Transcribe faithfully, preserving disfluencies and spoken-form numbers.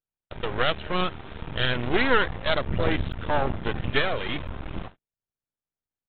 the restaurant, and we are at a place called The Deli.